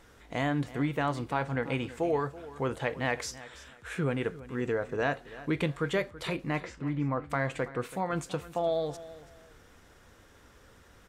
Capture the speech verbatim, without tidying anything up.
and three thousand five hundred eighty-four for the Titan X. Phew, I need a breather after that. We can project Titan X three D Mark Firestrike performance to fall